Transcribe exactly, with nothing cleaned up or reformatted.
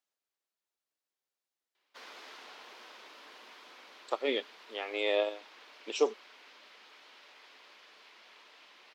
صحيح، يعني آه، نشوف